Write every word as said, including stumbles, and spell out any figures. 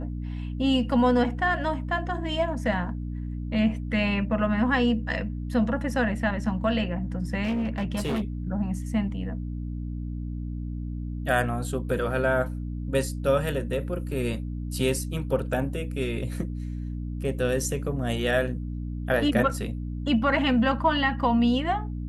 Y como no está, no es tantos días, o sea, este, por lo menos ahí eh, son profesores, ¿sabes? Son colegas, entonces hay que Sí. apoyarlos en ese sentido. Ah, no, súper, ojalá ves todo se les dé porque sí es importante que, que todo esté como ahí al, al Y por, alcance. y por ejemplo, con la comida.